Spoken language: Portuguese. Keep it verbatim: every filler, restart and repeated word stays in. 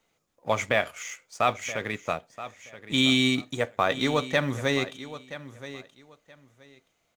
aos berros, sabes? A gritar. E, e epá, eu até me veio aqui.